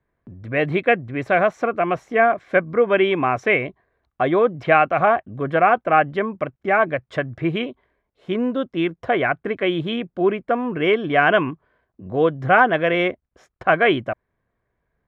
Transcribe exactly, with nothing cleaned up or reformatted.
द्व्यधिकद्विसहस्रतमस्य February मासे अयोध्यातः गुजरात् राज्यं प्रत्यागच्छद्भिः हिन्दुतीर्थयात्रिकैः पूरितं रेल्यानं गोध्रानगरे स्थगयितम्।